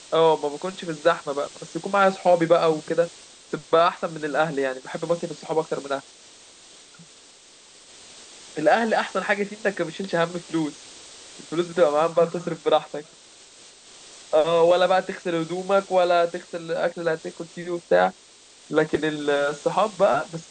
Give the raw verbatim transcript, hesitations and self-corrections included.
اه ما بكونش في الزحمه بقى، بس يكون معايا صحابي بقى وكده، تبقى احسن من الاهل يعني. بحب مصيف الصحاب اكتر من الاهل. الاهل احسن حاجه فيه انك ما بتشيلش هم فلوس. الفلوس بتبقى معاهم بقى، تصرف براحتك. اه ولا بقى تغسل هدومك ولا تغسل الاكل اللي هتاكل فيه وبتاع. لكن الصحاب بقى بس